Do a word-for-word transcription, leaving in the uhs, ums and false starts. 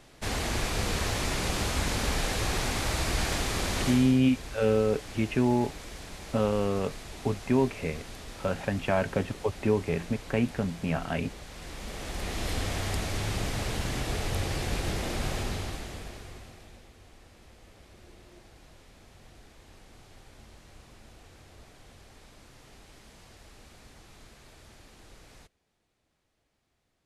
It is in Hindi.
कि ये जो उद्योग है, संचार का जो उद्योग है, इसमें कई कंपनियां आई